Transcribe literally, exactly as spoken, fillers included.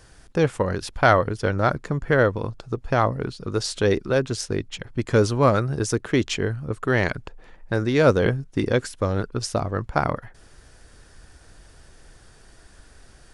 Therefore its powers are not comparable to the powers of the state legislature, because one is a creature of grant, and the other the exponent of sovereign power.